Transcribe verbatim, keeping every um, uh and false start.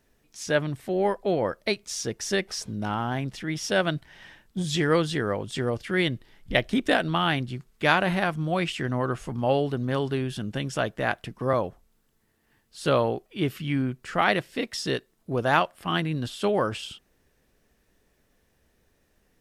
seven four or eight six six, nine three seven, zero zero zero three. And yeah, keep that in mind. You've got to have moisture in order for mold and mildews and things like that to grow. So if you try to fix it without finding the source,